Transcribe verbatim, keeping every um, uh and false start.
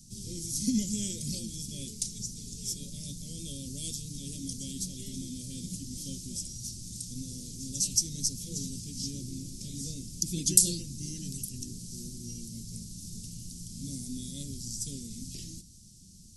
It was just in my head. I was just like, so I, I don't know. Uh, Roger, you know, he had my back. He tried to get him out my head and keep me focused. And uh, you know, that's what teammates are for. You know, pick me up and keep me going. You feel like you ever been booed and you think you're really like that? Nah, man, I was just telling you.